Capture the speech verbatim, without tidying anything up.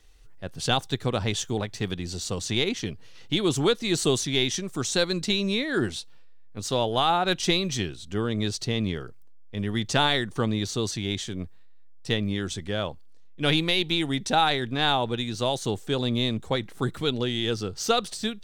at the South Dakota High School Activities Association. He was with the association for seventeen years and saw a lot of changes during his tenure. And he retired from the association ten years ago. You know, he may be retired now, but he's also filling in quite frequently as a substitute